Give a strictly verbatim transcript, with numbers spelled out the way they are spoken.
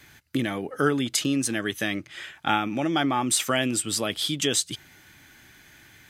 you know, early teens and everything. Um, one of my mom's friends was like, he just